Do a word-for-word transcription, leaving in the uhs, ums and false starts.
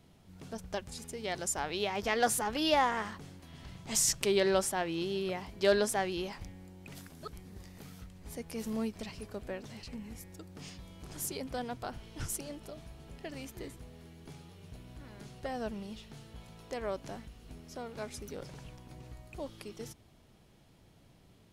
Los Tarchitos ya lo sabía, ya lo sabía. Es que yo lo sabía, yo lo sabía. Sé que es muy trágico perder en esto. Lo siento, Anapa, lo siento. Perdiste. Ve a dormir. Derrota. Salgarse y llorar. Ok, des